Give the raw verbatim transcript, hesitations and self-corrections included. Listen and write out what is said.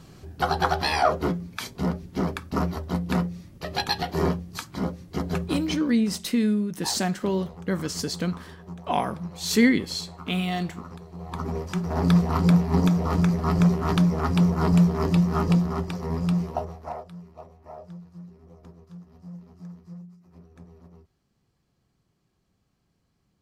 Injuries to the central nervous system are serious, and